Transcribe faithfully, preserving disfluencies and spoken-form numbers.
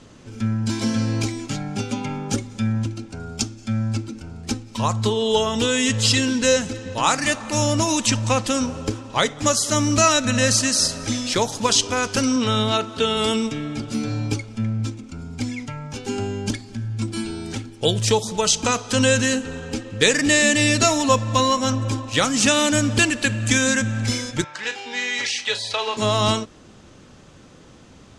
Katıllanı içinde baret konuşu katın, aytmasam da bilesiz çok başka tınlı attın. Ol çok başka tın edi, berneni davulap balgan, jan janın tinitip görüp, bükletmiş salgan.